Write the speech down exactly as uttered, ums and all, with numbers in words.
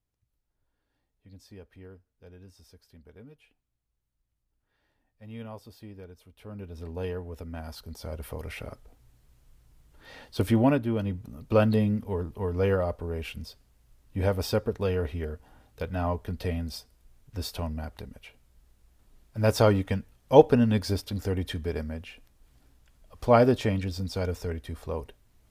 You can see up here that it is a sixteen bit image. And you can also see that it's returned it as a layer with a mask inside of Photoshop. So if you want to do any blending or, or layer operations, you have a separate layer here that now contains this tone mapped image. And that's how you can open an existing thirty-two bit image, apply the changes inside of thirty-two float,